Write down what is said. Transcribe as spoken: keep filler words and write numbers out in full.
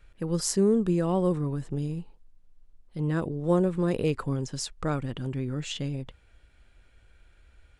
It will soon be all over with me, and not one of my acorns has sprouted under your shade.